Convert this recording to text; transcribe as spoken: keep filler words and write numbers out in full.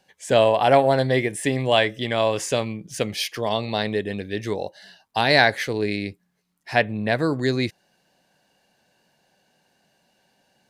So I don't want to make it seem like, you know, some some strong-minded individual. I actually had never really